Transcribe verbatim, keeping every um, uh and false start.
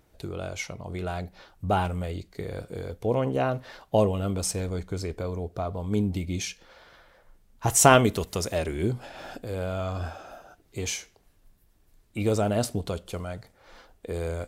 lehessen a világ bármelyik porondján, arról nem beszélve, hogy Közép-Európában mindig is hát számított az erő, és igazán ezt mutatja meg